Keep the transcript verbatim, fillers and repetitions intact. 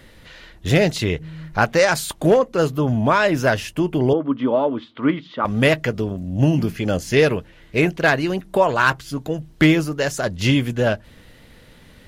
Gente, até as contas do mais astuto lobo de Wall Street, a meca do mundo financeiro, entrariam em colapso com o peso dessa dívida